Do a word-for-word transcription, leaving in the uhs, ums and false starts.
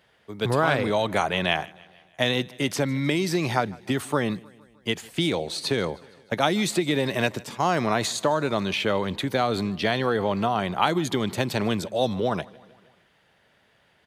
the time right. we all got in at. And it, it's amazing how different it feels too. Like I used to get in, and at the time when I started on the show in two thousand, January of oh nine, I was doing ten ten wins all morning.